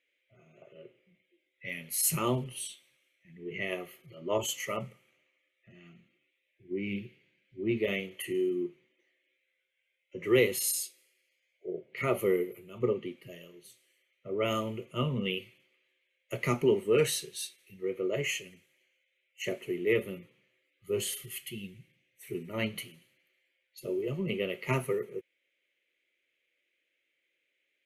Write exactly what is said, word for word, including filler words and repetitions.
uh, and sounds, and we have the lost trump. Um, we we're going to address or cover a number of details around only a couple of verses in Revelation chapter eleven, verse fifteen through nineteen. So we're only going to cover